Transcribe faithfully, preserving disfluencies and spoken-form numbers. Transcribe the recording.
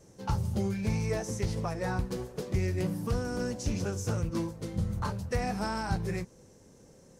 A folia se espalhar, elefantes dançando, a terra a tremer.